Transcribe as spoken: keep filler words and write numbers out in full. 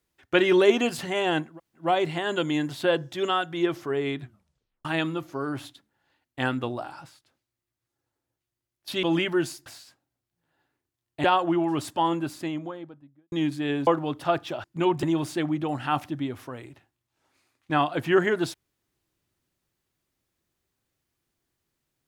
But he laid his hand, right hand on me and said, do not be afraid. I am the first and the last. See, believers, and doubt we will respond the same way, but the good news is the Lord will touch us. No, and he will say we don't have to be afraid. Now, if you're here this